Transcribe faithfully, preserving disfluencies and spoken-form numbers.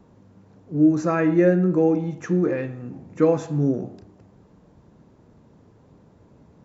Wu Tsai Yen Goh Ee Choo and Joash Moo